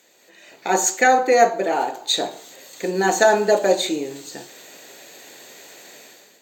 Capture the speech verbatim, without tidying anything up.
Ascolta e abbraccia, che una santa pazienza.